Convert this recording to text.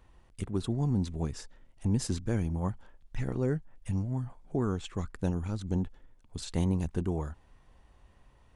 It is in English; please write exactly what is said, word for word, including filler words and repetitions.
It was a woman's voice, and Missus Barrymore, paler and more horror-struck than her husband, was standing at the door.